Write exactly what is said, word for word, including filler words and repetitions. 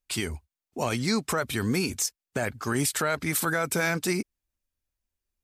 Q. While you prep your meats, that grease trap you forgot to empty